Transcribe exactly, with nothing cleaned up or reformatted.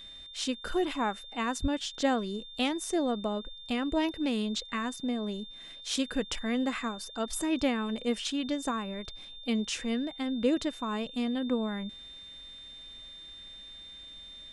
She could have as much jelly and syllabub and blancmange as Millie. She could turn the house upside down if she desired, and trim and beautify and adorn.